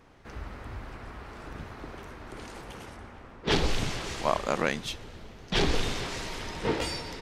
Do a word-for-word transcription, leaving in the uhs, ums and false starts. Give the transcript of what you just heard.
Wow, that range.